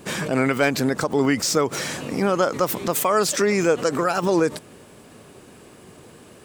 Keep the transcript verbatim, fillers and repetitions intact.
and an event in a couple of weeks. So, you know, the the, the forestry, the, the gravel, it